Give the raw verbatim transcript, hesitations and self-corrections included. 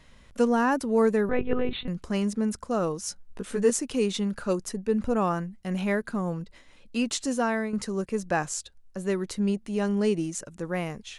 The lads wore their regulation plainsmen's clothes, but for this occasion coats had been put on and hair combed, each desiring to look his best, as they were to meet the young ladies of the ranch.